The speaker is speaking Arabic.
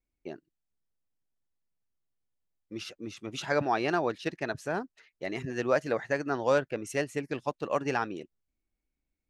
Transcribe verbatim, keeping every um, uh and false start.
يعني مش مش ما فيش حاجة معينة، هو الشركة نفسها. يعني احنا دلوقتي لو احتاجنا نغير كمثال سلك الخط الأرضي العميل،